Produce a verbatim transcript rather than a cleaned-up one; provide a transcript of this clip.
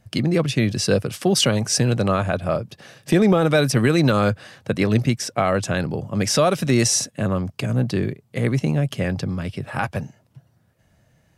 given the opportunity to surf at full strength sooner than I had hoped. Feeling motivated to really know that the Olympics are attainable. I'm excited for this and I'm going to do everything I can to make it happen.